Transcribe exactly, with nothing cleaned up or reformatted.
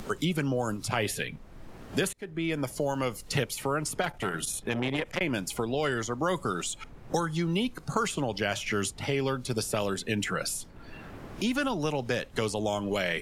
or even more enticing. This could be in the form of tips for inspectors, immediate payments for lawyers or brokers, or unique personal gestures tailored to the seller's interests. Even a little bit goes a long way,